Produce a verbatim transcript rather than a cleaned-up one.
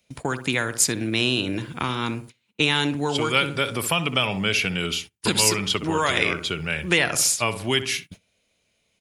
support the arts in Maine. Um, and we're so working. So that, the fundamental mission is promote and support right. the arts in Maine. Yes. Of which